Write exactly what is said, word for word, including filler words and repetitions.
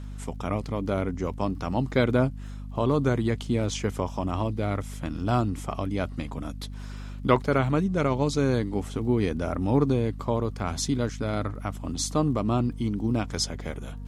فقرات را در ژاپن تمام کرده حالا در یکی از شفاخانه ها در فنلند فعالیت می کند. دکتر احمدی در آغاز گفتگوی در مورد کار و تحصیلش در افغانستان به من این گونه قصه کرده.